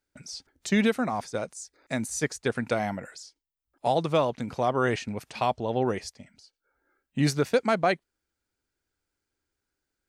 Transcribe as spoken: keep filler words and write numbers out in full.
two different offsets, and six different diameters, all developed in collaboration with top-level race teams. Use the Fit My Bike